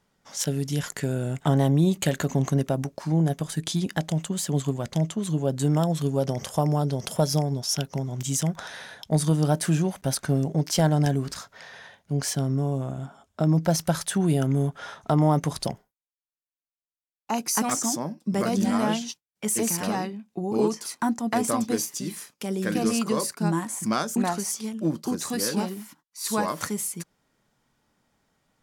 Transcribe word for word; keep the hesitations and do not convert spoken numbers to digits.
Ça veut dire qu'un ami, quelqu'un qu'on ne connaît pas beaucoup, n'importe qui, à tantôt, c'est on se revoit tantôt, on se revoit demain, on se revoit dans trois mois, dans trois ans, dans cinq ans, dans dix ans. On se reverra toujours parce qu'on tient l'un à l'autre. Donc c'est un mot, euh, un mot passe-partout et un mot, un mot important. Accent, Accent badinage, escale, hôte, intempestif, kaléidoscope, masque, outre-ciel, outre-ciel, soif, tressé.